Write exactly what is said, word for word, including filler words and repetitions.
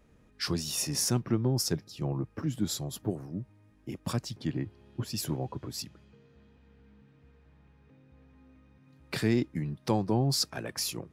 Choisissez simplement celles qui ont le plus de sens pour vous et pratiquez-les aussi souvent que possible. Créez une tendance à l'action.